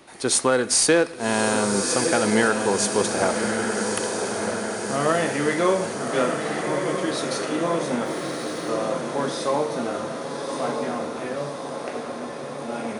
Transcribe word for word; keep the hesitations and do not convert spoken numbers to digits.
Just let it sit and some kind of miracle is supposed to happen. Alright, here we go. We've got one point three six kilos and a uh, coarse salt in a five gallon pail. And I'm